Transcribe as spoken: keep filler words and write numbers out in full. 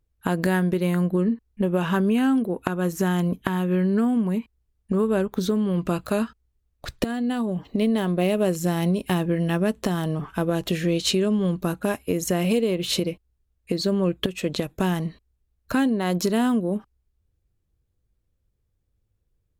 agambire ngu nibahamya ngu abazaani abiri n'omwe nibo barikuza omu mpaka kutaanaho n'enamba y'abazaani abiri na bataano abatujwekiire omu mpaka ezahererukire ez'omu Tokyo Japan kandi nagira ngu